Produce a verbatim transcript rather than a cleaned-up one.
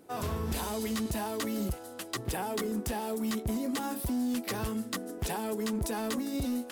Tawi ntawi, tawi ntawi imafika. Tawi ntawi,